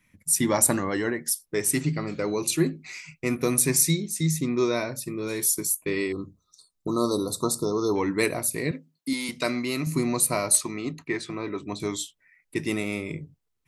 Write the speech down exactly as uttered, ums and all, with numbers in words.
si vas a Nueva York, específicamente a Wall Street. Entonces sí, sí, sin duda, sin duda es este una de las cosas que debo de volver a hacer. Y también fuimos a Summit, que es uno de los museos que tiene